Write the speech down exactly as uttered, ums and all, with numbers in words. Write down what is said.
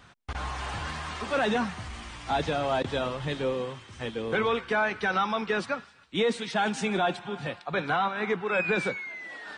ऊपर आजा, आ जाओ आ जाओ। Hello hello. फिर बोल क्या है, क्या नाम हम क्या इसका? ये सुशांत सिंह राजपूत है। अबे नाम है कि पूरा एड्रेस है?